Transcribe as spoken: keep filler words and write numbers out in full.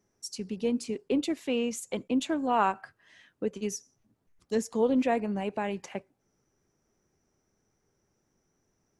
to begin to interface and interlock with these this golden dragon light body tech